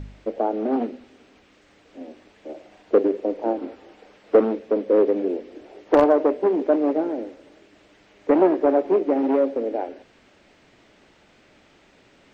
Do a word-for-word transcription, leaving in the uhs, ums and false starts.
ประการนั่งจะดิบของท่านเป็นเป็นเตยกันอยู่แต่เราจะพึ่งกันไม่ได้จะนั่งสมาธิอย่างเดียวก็ไม่ได้